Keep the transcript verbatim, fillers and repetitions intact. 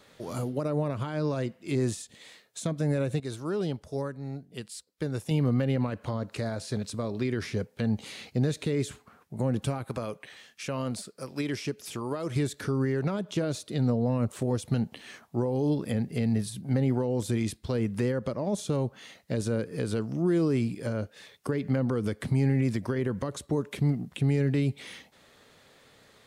Uh, what I want to highlight is something that I think is really important. It's been the theme of many of my podcasts, and it's about leadership. And in this case, we're going to talk about Sean's leadership throughout his career, not just in the law enforcement role and in his many roles that he's played there, but also as a as a really uh, great member of the community, the greater Bucksport com- community.